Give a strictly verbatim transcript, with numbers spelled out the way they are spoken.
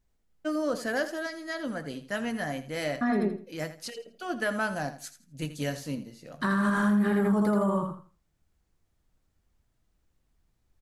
をサラサラになるまで炒めないで、はい。やっちゃうとダマがつできやすいんですよ。ああ、なるほど。